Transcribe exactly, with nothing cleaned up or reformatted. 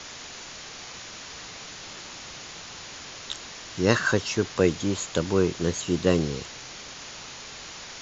я хочу пойти с тобой на свидание